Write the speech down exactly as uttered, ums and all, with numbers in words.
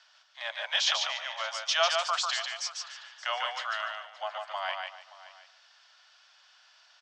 And initially, it was just for students going through one of my